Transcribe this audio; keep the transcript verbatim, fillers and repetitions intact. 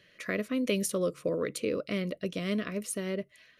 Try to find things to look forward to. And again, I've said